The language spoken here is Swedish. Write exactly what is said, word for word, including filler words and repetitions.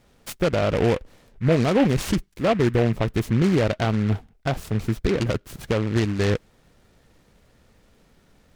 där, och många gånger kittlade de faktiskt mer än S M C-spelet, ska jag vilja